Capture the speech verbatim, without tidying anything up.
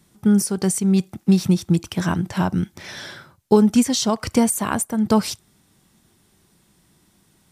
sodass sie mit, mich nicht mitgerammt haben. Und dieser Schock, der saß dann doch